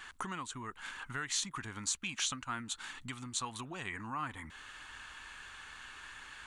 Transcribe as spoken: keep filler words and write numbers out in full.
Criminals who are very secretive in speech sometimes give themselves away in writing.